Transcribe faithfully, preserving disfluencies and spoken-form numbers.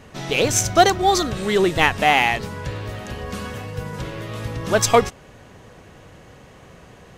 best, but it wasn't really that bad. Let's hope